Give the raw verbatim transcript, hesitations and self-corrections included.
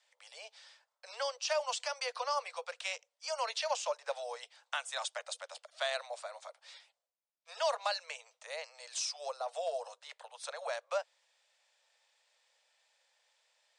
Non c'è uno scambio economico perché io non ricevo soldi da voi. Anzi, no, aspetta, aspetta, aspetta, fermo, fermo, fermo. Normalmente nel suo lavoro di produzione web